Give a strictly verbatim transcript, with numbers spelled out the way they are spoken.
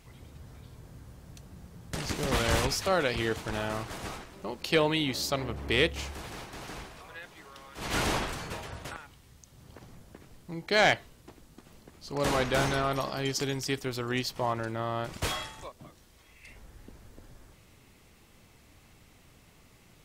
Let's go there. We'll start it here for now. Don't kill me, you son of a bitch. Okay. So what have I done now? I, don't, I guess I didn't see if there's a respawn or not.